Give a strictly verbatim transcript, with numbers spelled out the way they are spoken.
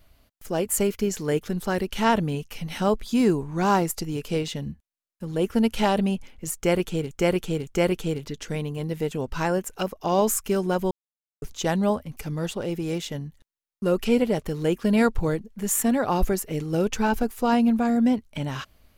FlightSafety's Lakeland Flight Academy can help you rise to the occasion. The Lakeland Academy is dedicated, dedicated, dedicated to training individual pilots of all skill levels, both general and commercial aviation. Located at the Lakeland Airport, the center offers a low-traffic flying environment and a